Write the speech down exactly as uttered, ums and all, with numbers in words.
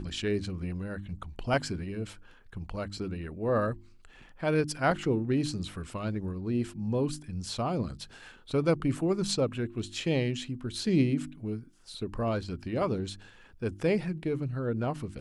the shades of the American complexity, if complexity it were, had its actual reasons for finding relief most in silence, so that before the subject was changed, he perceived, with surprise at the others, that they had given her enough of it.